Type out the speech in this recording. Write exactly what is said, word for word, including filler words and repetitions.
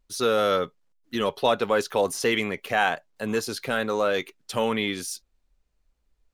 There's a, you know, a plot device called Saving the Cat, and this is kind of like Tony's